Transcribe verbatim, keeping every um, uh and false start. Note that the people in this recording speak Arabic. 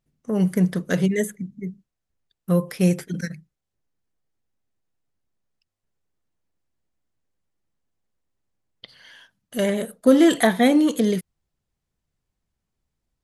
ممكن تبقى في ناس كتير. اوكي، اتفضلي. آه كل الاغاني اللي